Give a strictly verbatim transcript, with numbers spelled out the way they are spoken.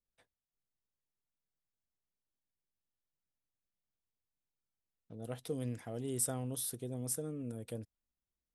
انا رحته من حوالي ساعة ونص كده مثلا. كان